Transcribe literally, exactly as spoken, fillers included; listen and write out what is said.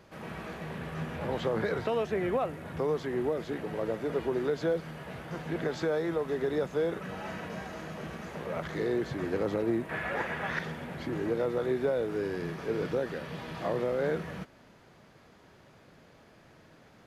Vamos a ver. Todo sigue igual. Todo sigue igual, sí, como la canción de Julio Iglesias. Fíjense ahí lo que quería hacer. Que si le llega a salir, si le llega a salir ya es de, es de traca. Vamos a ver.